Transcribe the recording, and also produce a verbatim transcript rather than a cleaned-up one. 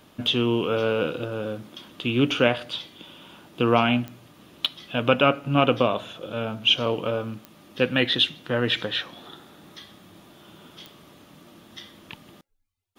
to uh, uh, to Utrecht, the Rhine, uh, but not, not above. Um, so um, that makes it very special.